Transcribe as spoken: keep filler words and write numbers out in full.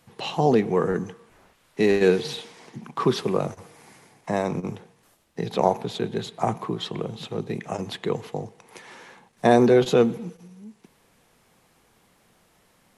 Pali word is kusala, and its opposite is akusala, so the unskillful. And there's a